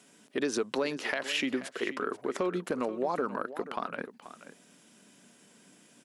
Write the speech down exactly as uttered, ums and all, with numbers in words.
It is a blank half sheet of paper without even a watermark upon it.